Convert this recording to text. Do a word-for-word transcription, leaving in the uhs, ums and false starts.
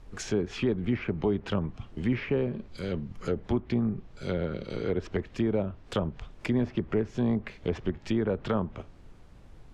se svijet više boji Trumpa, više Putin respektira Trumpa. Kineski predsjednik respektira Trumpa.